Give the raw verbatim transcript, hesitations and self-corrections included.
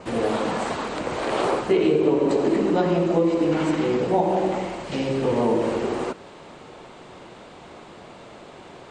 で、えー、とちょっと曲が変更していますけれども、えーと